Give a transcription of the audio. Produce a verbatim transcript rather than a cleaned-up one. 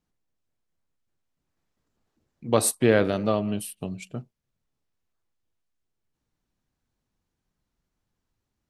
Basit bir yerden de almıyorsun sonuçta.